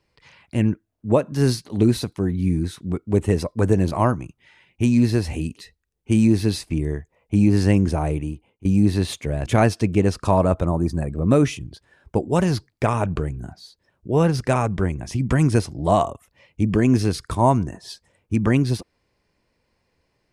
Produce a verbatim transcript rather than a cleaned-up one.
And what does Lucifer use with his within his army? He uses hate. He uses fear. He uses anxiety. He uses stress. Tries to get us caught up in all these negative emotions. But what does God bring us? What does God bring us? He brings us love. He brings us calmness. He brings us